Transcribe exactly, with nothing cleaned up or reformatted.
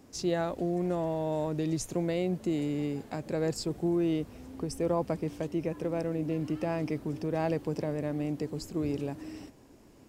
Sia uno degli strumenti attraverso cui questa Europa che fatica a trovare un'identità anche culturale potrà veramente costruirla.